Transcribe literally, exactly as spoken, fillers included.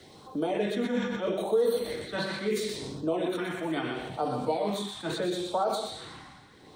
Magnitude, real quick, just hit Northern California, about the same spot.